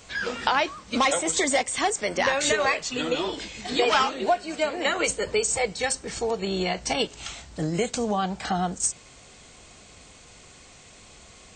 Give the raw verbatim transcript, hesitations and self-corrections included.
I, my sister's ex-husband, actually. No, no, actually no, me. No. You, well, what you don't know is that they said just before the uh, take, the little one can't